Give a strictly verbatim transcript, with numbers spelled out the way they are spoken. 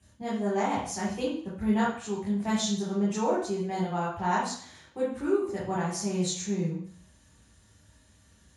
Nevertheless, I think the prenuptial confessions of a majority of men of our class would prove that what I say is true.